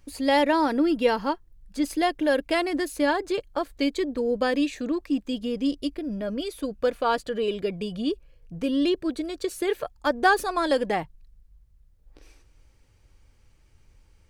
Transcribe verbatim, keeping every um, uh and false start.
उसलै र्हान होई गेआ हा जिसलै क्लर्कै ने दस्सेआ जे हफ्ते च दो बारी शुरू कीती गेदी इक नमीं सुपरफास्ट रेलगड्डी गी दिल्ली पुज्जने च सिर्फ अद्धा समां लगदा ऐ!